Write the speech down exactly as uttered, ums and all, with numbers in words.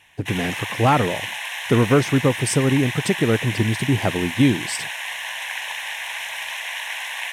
the demand for collateral. The reverse repo facility in particular continues to be heavily used.